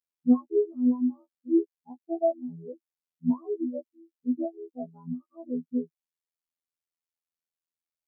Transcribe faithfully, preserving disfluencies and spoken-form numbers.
જ્ઞાતિમાળામાં વીસ ઓક્ટોબરના રોજ બાળ દિવસની ઉજવણી કરવામાં આવે છે.